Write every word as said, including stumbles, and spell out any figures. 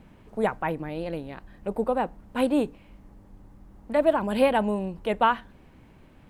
กูอยากไปไหมอะไรเงี้ยแล้วกูก็แบบไปดิได้ไปต่างประเทศอะมึงเก็ตปะ